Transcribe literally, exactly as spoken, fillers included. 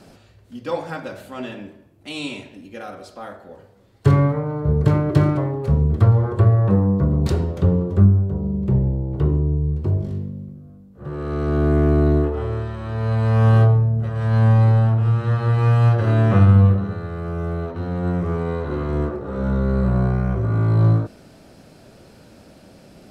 you don't have that front end and that you get out of a Spire chord.